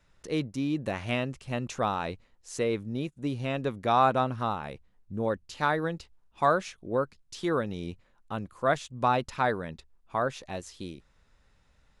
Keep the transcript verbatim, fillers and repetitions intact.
A deed the hand can try, save 'neath the hand of God on high, nor tyrant harsh work tyranny, uncrushed by tyrant harsh as he.